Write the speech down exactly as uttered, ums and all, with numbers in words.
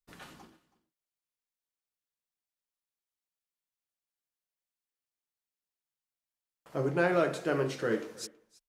I would now like to demonstrate